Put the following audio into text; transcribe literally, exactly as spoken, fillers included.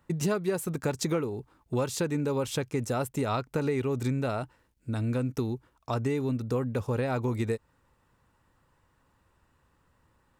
ವಿದ್ಯಾಭ್ಯಾಸದ್ ಖರ್ಚ್ಗಳು ವರ್ಷದಿಂದ ವರ್ಷಕ್ಕೆ ಜಾಸ್ತಿ ಆಗ್ತಲೇ ಇರೋದ್ರಿಂದ ನಂಗಂತೂ ಅದೇ ಒಂದ್ ದೊಡ್ಡ್ ಹೊರೆ ಆಗೋಗಿದೆ.